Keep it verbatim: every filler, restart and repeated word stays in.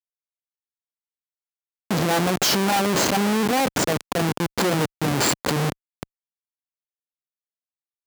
Я начинаю сомневаться в компетентности.